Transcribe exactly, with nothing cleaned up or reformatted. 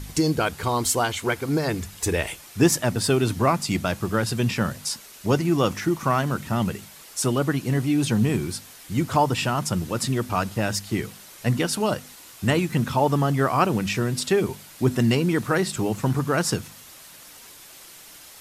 LinkedIn.com slash recommend today. This episode is brought to you by Progressive Insurance. Whether you love true crime or comedy, celebrity interviews or news, you call the shots on what's in your podcast queue. And guess what? Now you can call them on your auto insurance too with the Name Your Price tool from Progressive.